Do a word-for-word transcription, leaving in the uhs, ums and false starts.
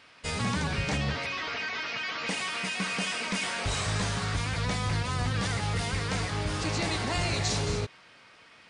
To Jimmy Page.